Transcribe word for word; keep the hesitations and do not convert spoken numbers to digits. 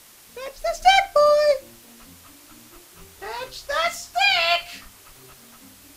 Fetch the stick, boy! Fetch the stick!